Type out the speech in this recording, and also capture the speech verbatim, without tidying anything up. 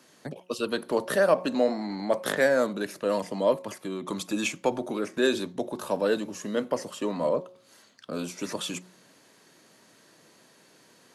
J'avais pour très rapidement ma très humble expérience au Maroc parce que, comme je t'ai dit, je suis pas beaucoup resté, j'ai beaucoup travaillé, du coup, je suis même pas sorti au Maroc. Euh, je suis sorti